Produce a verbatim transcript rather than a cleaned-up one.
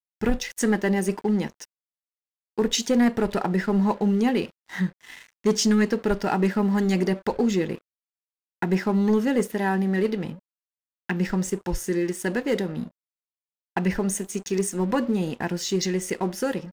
Proč chceme ten jazyk umět? Určitě ne proto, abychom ho uměli. Většinou je to proto, abychom ho někde použili. Abychom mluvili s reálnými lidmi. Abychom si posílili sebevědomí. Abychom se cítili svobodněji a rozšířili si obzory.